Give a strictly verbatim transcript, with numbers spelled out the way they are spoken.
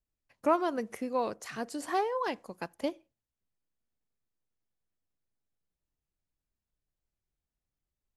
그러면은 그거 자주 사용할 것 같아?